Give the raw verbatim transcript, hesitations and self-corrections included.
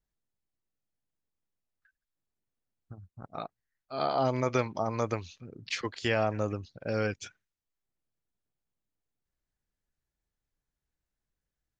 A- a- anladım, anladım. Çok iyi anladım. Evet.